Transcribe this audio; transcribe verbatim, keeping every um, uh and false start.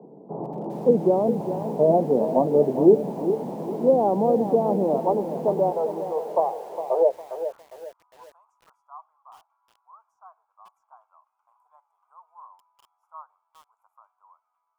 Hey, John. Hey, Andrew. Want to go to the booth? Yeah, I'm already down here. Why don't you come down to our usual spot? Okay. Okay. Thanks for stopping by. We're excited about Skybelt and connecting your world, starting with the front door.